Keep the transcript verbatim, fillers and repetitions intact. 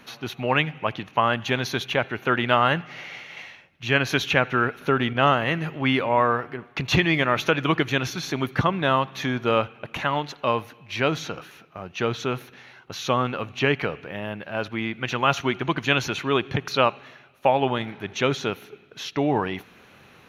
this morning, I'd like you to find Genesis chapter thirty-nine. Genesis chapter thirty-nine, we are continuing in our study of the book of Genesis, and we've come now to the account of Joseph. Uh, Joseph, a son of Jacob. And as we mentioned last week, the book of Genesis really picks up following the Joseph story.